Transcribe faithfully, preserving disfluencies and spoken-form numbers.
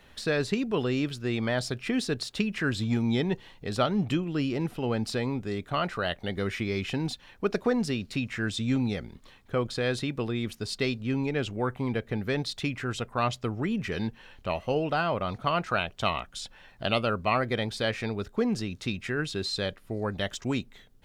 says he believes the Massachusetts Teachers Union is unduly influencing the contract negotiations with the Quincy Teachers Union. Koch says he believes the state union is working to convince teachers across the region to hold out on contract talks. Another bargaining session with Quincy teachers is set for next week.